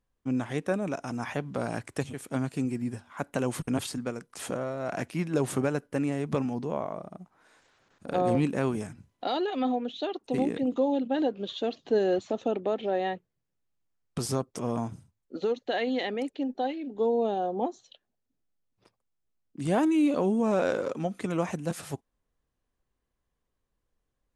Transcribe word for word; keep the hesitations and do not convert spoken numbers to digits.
من ناحيتي انا، لا، انا احب اكتشف اماكن جديده حتى لو في نفس البلد، فاكيد لو في بلد تانية هيبقى الموضوع اه. جميل قوي يعني. اه لا، ما هو مش شرط، هي ممكن جوه البلد، مش شرط سفر بره يعني. بالظبط اه. زرت اي اماكن طيب جوه مصر؟ يعني هو ممكن الواحد لف في